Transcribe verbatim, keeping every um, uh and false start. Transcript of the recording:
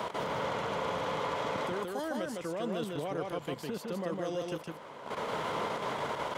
The requirements to run this water pumping system are relative.